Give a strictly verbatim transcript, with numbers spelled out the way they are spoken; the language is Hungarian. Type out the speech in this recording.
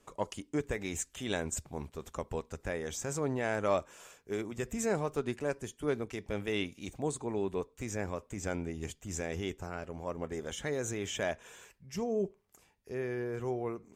aki öt egész kilenc pontot kapott a teljes szezonjára. Ugye tizenhatodik lett, és tulajdonképpen végig itt mozgolódott, tizenhat, tizennégy és tizenhét a három harmadéves helyezése. Joe ról